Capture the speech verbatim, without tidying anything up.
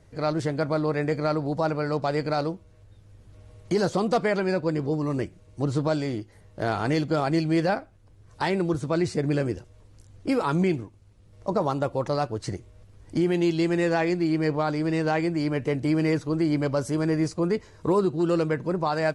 ఎకరాలు శంకర్పల్లిలో రెండు ఎకరాలు, భూపాలపల్లిలో పది ఎకరాలు, ఇలా సొంత పేర్ల మీద కొన్ని భూములు ఉన్నాయి. మున్సిపల్లి అనిల్ అనిల్ మీద అండ్ మున్సిపల్లి షర్మిల మీద. ఇవి అమ్మిండ్రు. ఒక వంద కోట్ల దాకా వచ్చినాయి. ఈమె నీళ్ళు ఈమెనే తాగింది, ఈమె పాలు ఈమెనే తాగింది, ఈమె టెంట్ ఈమెనే వేసుకుంది, ఈమె బస్సు ఈమెనే తీసుకుంది, రోజు కూలోళ్ళం పెట్టుకుని పాదయాత్ర